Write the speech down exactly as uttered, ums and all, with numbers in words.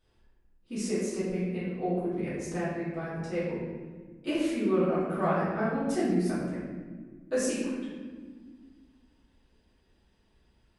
he said, stepping in awkwardly and standing by the table. "If you will not cry, I will tell you something. A secret."